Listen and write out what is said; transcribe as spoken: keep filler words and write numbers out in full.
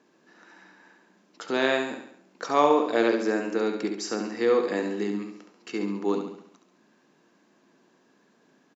Claire, Carl Alexander Gibson Hill and Lim Kim Boon.